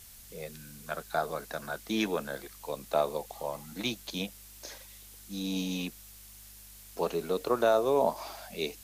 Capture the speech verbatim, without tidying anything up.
en mercado alternativo, en el contado con liqui, y por el otro lado, este,